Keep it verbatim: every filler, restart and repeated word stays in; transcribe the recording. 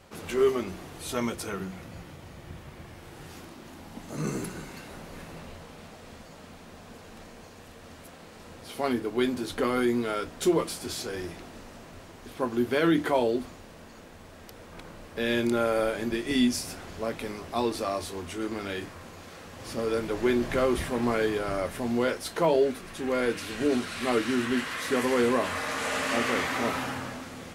German cemetery. It's funny, the wind is going uh, towards the sea. It's probably very cold in, uh, in the east, like in Alsace or Germany. So then the wind goes from a uh, from where it's cold to where it's warm. No, usually it's the other way around. Okay, come on.